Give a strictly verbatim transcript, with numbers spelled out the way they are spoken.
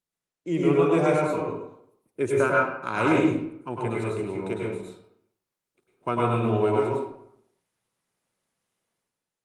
y no nos dejará solos. Está ahí, aunque nos equivoquemos. Cuando nos movemos